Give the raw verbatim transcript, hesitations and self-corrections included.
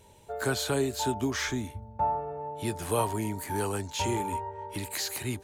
касается души. Едва выемки виолончели или к скрипке